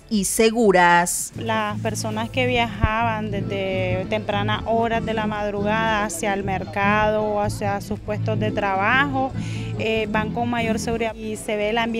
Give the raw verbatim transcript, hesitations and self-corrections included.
y seguras. Las personas que viajaban desde tempranas horas de la madrugada hacia el mercado o hacia sus puestos de trabajo eh, van con mayor seguridad y se ve el ambiente